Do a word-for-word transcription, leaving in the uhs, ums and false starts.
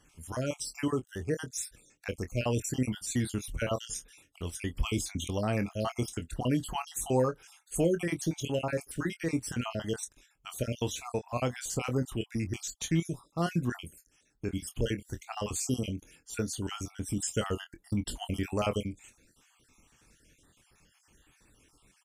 Rod Stewart, The Hits, at the Coliseum at Caesars Palace. It'll take place in July and August of twenty twenty-four. Four dates in July, three dates in August. The final show, August seventh, will be his two hundredth that he's played at the Coliseum since the residency started in twenty eleven.